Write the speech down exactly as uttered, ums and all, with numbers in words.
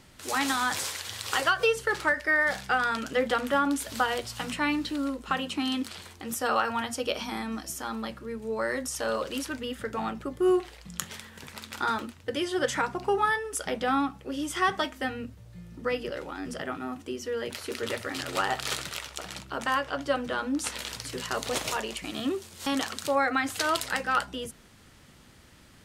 Why not? I got these for Parker. Um, they're Dum Dums, but I'm trying to potty train, and so I wanted to get him some like rewards. So these would be for going poo poo. Um, but these are the tropical ones. I don't, he's had like the regular ones. I don't know if these are like super different or what. But a bag of Dum Dums to help with potty training. And for myself, I got these